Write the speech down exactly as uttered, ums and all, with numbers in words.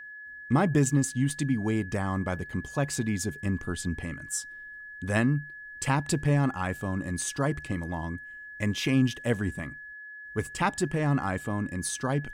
My business used to be weighed down by the complexities of in-person payments. Then, Tap to Pay on iPhone and Stripe came along and changed everything. With Tap to Pay on iPhone and Stripe